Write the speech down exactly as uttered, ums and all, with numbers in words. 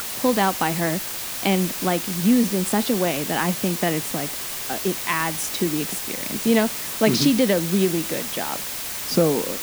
pulled out by her and like used in such a way that I think that it's like uh, it adds to the experience, you know, like mm-hmm. she did a really good job. So